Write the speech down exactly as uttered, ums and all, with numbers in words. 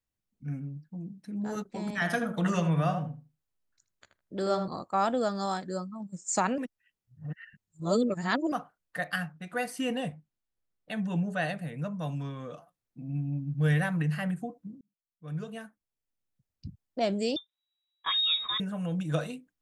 Ừ. Không, thế mua Ok. có nhà chắc là có đường rồi phải không? Đường có đường rồi, đường không phải xoắn. Ừ, nó phải xoắn. Mà cái à cái que xiên ấy em vừa mua về em phải ngâm vào mười mười lăm đến hai mươi phút vào nước nhá, Để làm gì? xong nó bị gãy.